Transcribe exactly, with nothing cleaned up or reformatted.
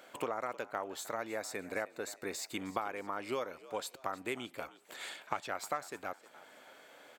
Totul arată că Australia se îndreaptă spre schimbare majoră post-pandemică. Aceasta se datorează